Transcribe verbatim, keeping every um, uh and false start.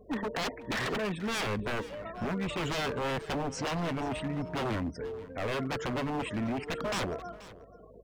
Tak? Źle, źle, bo mówi się, że e, Fenicjanie wymyślili pieniądze, ale dlaczego wymyślili ich tak mało?